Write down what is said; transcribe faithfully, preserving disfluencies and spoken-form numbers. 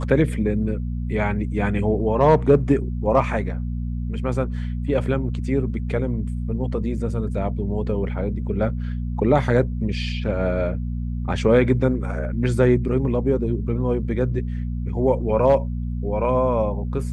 مختلف، لان يعني يعني هو وراه بجد، وراه حاجه. مش مثلا في افلام كتير بيتكلم في النقطه دي، مثلا زي عبده موته والحاجات دي كلها، كلها حاجات مش آه، عشوائيه جدا. آه، مش زي ابراهيم الابيض. ابراهيم الابيض بجد هو وراه وراه قصه